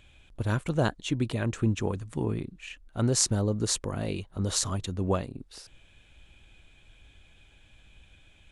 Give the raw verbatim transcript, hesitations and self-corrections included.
But after that she began to enjoy the voyage, and the smell of the spray, and the sight of the waves.